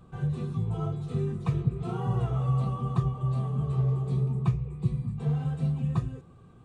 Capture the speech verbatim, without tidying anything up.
I just want you to know.